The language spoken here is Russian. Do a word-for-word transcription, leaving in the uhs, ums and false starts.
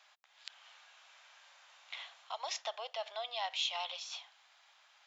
А мы с тобой давно не общались.